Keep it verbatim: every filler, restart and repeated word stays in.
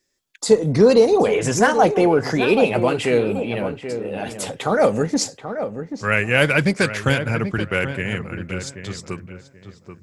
to good anyways. It's not like they were creating a bunch of, you know, turnovers. Turnovers. Right. Yeah, I think that Trent had a pretty bad game. I mean, just, just the, just the